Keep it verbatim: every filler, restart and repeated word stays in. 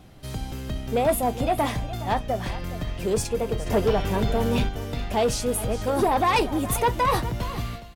レーザー切れた。あったわ。旧式だけど鍵は簡単ね。回収成功。やばい、見つかった。